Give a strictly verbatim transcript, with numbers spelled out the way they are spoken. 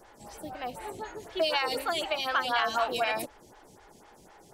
Just like a nice fan, like, find out where